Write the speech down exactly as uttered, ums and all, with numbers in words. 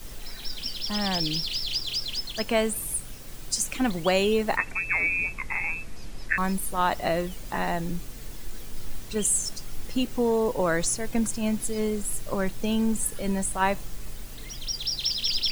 Um, like as just kind of wave onslaught of um, just people or circumstances or things in this life